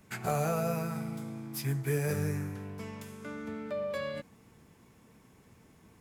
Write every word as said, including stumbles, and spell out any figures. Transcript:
о тебе.